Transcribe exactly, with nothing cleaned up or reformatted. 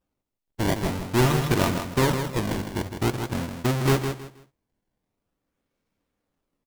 La canción se lanzó en el tercer sencillo